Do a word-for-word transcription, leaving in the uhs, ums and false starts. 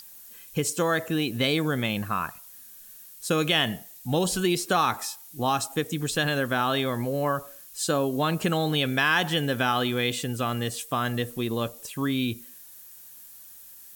Historically, they remain high. So again, most of these stocks lost fifty percent of their value or more. So one can only imagine the valuations on this fund if we look three